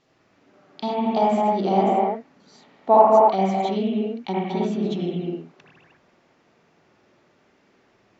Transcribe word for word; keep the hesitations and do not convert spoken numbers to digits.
N S C S, Sports S G and P C G.